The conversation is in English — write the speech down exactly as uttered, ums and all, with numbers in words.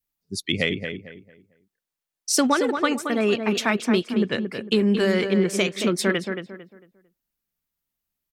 this behavior. So one so of the points, points that I, I tried to make in the book, in the in the section on sort of